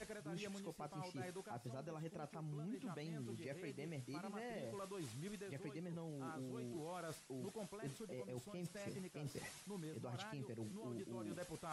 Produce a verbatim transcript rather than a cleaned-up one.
psicopata em si. Apesar dela retratar muito bem o Jeffrey Dahmer deles, é... Jeffrey Dahmer não, o... às oito horas, no complexo de comissões técnicas, no mesmo Edward Kemper, o...